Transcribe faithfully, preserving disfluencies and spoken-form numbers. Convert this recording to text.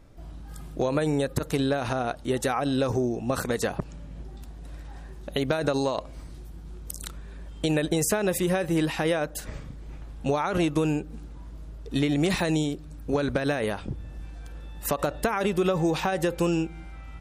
ومن يتق الله يجعل له مخرجا عباد الله إن الإنسان في هذه الحياة معرض للمحن والبلايا فقد تعرض له حاجة